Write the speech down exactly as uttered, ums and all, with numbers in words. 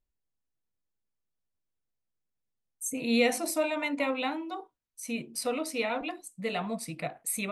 Sí, y eso solamente hablando, si, solo si hablas de la música. Si